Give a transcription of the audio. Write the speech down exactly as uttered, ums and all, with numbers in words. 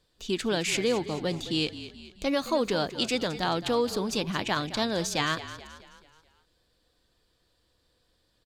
提出了十六个问题，但是后者一直等到州总检察长詹乐霞